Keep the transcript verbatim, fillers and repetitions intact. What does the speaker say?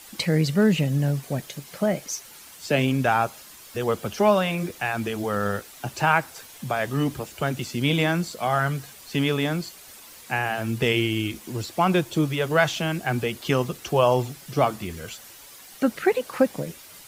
Terry's version of what took place. Saying that they were patrolling and they were attacked by a group of twenty civilians, armed civilians, and they responded to the aggression and they killed twelve drug dealers. But pretty quickly,